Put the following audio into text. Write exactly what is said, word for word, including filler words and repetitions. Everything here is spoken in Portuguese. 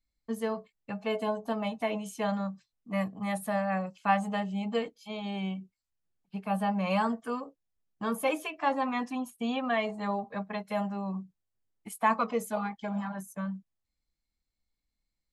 Mas eu eu pretendo também estar iniciando ne nessa fase da vida de de casamento. Não sei se casamento em si, mas eu eu pretendo estar com a pessoa que eu me relaciono.